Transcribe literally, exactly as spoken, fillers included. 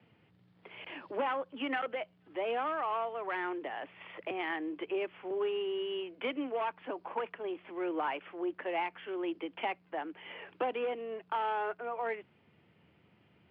Well, you know, that they are all around us, and if we didn't walk so quickly through life, we could actually detect them. But in, uh, or